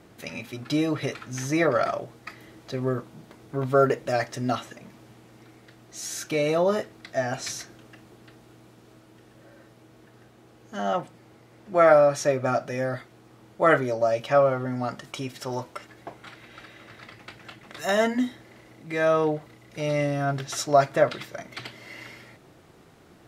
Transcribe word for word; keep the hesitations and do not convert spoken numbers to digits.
If you do, hit zero to re revert it back to nothing. Scale it, S. Uh, well, I'll say about there. Whatever you like, however you want the teeth to look. Then go and select everything.